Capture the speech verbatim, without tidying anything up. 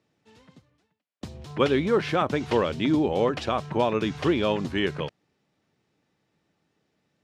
Whether you're shopping for a new or top quality pre-owned vehicle,